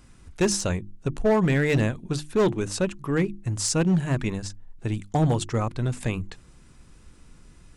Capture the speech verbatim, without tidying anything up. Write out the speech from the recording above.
This sight the poor Marionette was filled with such great and sudden happiness that he almost dropped in a faint.